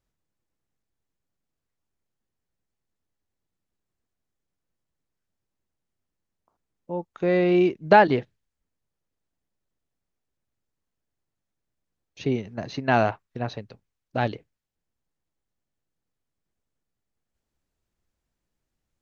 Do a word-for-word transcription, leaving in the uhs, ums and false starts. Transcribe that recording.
Ok, dale. Sí, na- sin nada, sin acento. Dale.